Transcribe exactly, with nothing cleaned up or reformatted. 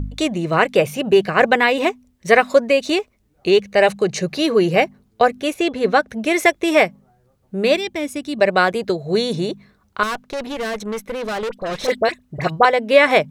कि दीवार कैसी बेकार बनाई है, ज़रा खुद देखिए, एक तरफ को झुकी हुई है और किसी भी वक्त गिर सकती है। मेरे पैसे की बर्बादी तो हुई ही, आपके भी राजमिस्त्री वाले कौशल पर धब्बा लग गया है।